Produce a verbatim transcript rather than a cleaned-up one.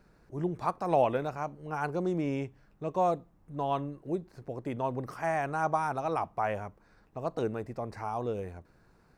อุ้ยลุงพักตลอดเลยนะครับงานก็ไม่มีแล้วก็นอนอุ้ยปกตินอนบนแคร่หน้าบ้านแล้วก็หลับไปครับแล้วก็ตื่นมาอีกทีตอนเช้าเลยครับ